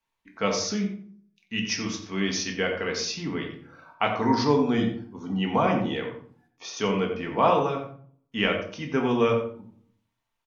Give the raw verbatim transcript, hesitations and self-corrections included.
косы и, чувствуя себя красивой, окруженной вниманием, все напевала и откидывала